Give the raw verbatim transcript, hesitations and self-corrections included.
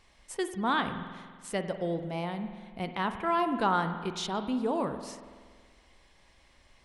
"'Tis mine," said the old man, "and after I am gone it shall be yours."